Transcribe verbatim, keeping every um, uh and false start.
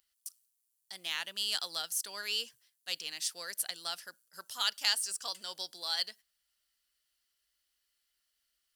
Anatomy, A Love Story by Dana Schwartz. I love her. Her podcast is called Noble Blood.